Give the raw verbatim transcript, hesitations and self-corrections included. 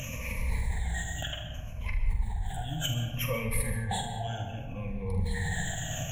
I usually try to figure some way of getting on those.